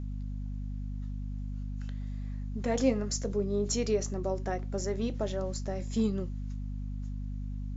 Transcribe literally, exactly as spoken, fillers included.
далее нам с тобой не интересно болтать позови пожалуйста афину